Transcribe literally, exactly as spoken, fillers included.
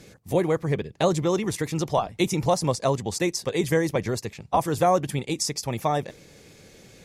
Void where prohibited. Eligibility restrictions apply. eighteen plus in most eligible states, but age varies by jurisdiction. Offer is valid between eight six twenty-five and